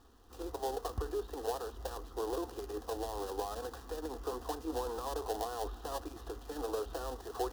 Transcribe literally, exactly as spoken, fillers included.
capable of producing water spouts were located along a line extending from twenty-one nautical miles southeast of Chandler Sound to forty